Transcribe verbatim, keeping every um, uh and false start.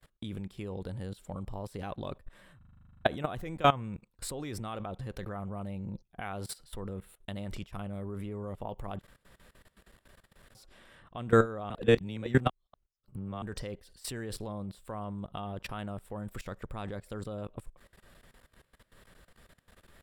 even-keeled in his foreign policy outlook. You know, I think um, Soli is not about to hit the ground running as sort of an anti-China reviewer of all projects. Under uh, NEMA, undertakes serious loans from uh, China for infrastructure projects. There's a, a